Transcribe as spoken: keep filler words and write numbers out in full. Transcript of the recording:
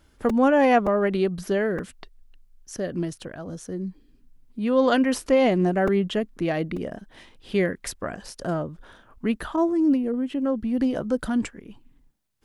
"From what I have already observed," said Mister Ellison, "you will understand that I reject the idea here expressed of recalling the original beauty of the country.